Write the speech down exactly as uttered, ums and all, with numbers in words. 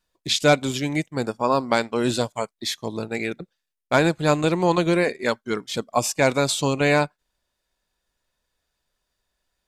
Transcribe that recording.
İşler düzgün gitmedi falan. Ben de o yüzden farklı iş kollarına girdim. Ben de planlarımı ona göre yapıyorum. İşte askerden sonraya